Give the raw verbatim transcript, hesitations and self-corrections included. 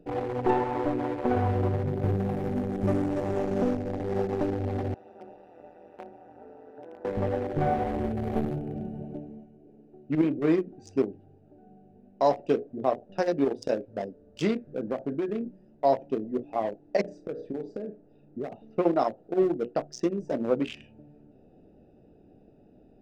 You will breathe slowly. After you have tired yourself by deep and rapid breathing, after you have expressed yourself, you have thrown out all the toxins and rubbish